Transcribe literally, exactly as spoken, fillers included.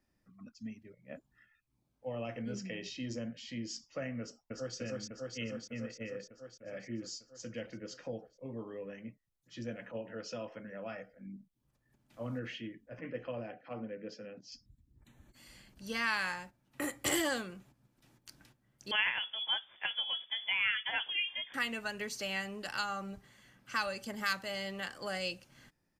and it's me doing it. Or like in this mm-hmm. case, she's in she's playing this person in, in it uh, who's subject to this cult overruling. She's in a cult herself in real life, and I wonder if she. I think they call that cognitive dissonance. Yeah. Kind of understand um, how it can happen. Like,